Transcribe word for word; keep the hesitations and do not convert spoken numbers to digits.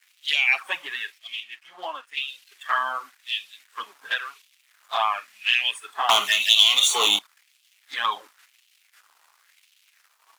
Yeah, I think it is. I mean, if you want a team to turn and for the better, uh, now is the time. And, and honestly, you know,